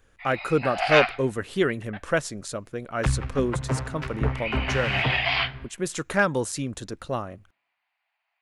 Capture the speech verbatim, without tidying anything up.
I could not help overhearing him pressing something I supposed his company upon the journey, which Mister Campbell seemed to decline.